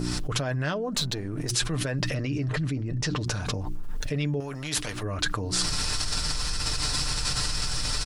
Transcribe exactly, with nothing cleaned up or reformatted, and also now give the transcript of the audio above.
What I now want to do is to prevent any inconvenient tittle-tattle, any more newspaper articles.